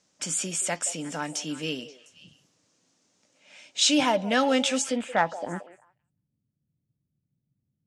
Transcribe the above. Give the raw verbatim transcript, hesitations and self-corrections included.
to see sex scenes on T V. She had no interest in sex